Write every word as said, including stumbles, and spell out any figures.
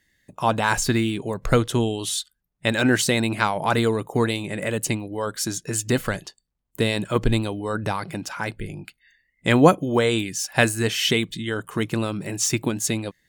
Audacity or Pro Tools and understanding how audio recording and editing works is, is different than opening a Word doc and typing. In what ways has this shaped your curriculum and sequencing of